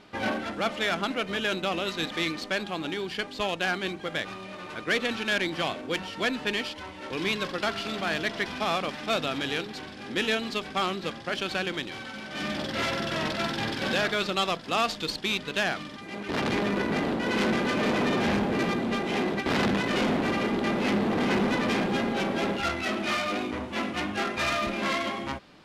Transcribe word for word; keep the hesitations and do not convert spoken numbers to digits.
Roughly one hundred million dollars is being spent on the new Shipsaw Dam in Quebec. A great engineering job, which, when finished, will mean the production by electric power of further millions, millions of pounds of precious aluminium. There goes another blast to speed the dam.